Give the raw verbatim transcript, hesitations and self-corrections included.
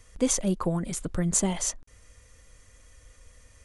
This acorn is the princess.